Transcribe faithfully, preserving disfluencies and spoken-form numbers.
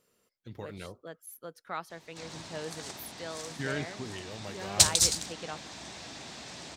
Important note. Let's let's cross our fingers and toes that it's still Fury there. Queen. Oh my yeah. god! I didn't take it off.